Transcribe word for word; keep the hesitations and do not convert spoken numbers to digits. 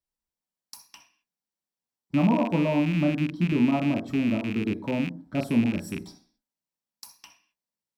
Ng'ama orwako long man gi kido mar machunga obedo e kom kasomo gaset.